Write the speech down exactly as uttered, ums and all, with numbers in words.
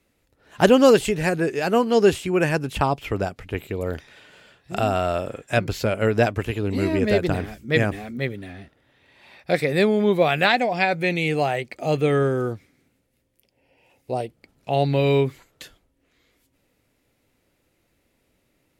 I don't know that she'd had. To, I don't know that she would have had the chops for that particular uh, episode or that particular movie yeah, at that time. Not. Maybe yeah. not. Maybe not. Okay, then we'll move on. Now, I don't have any like other, like almost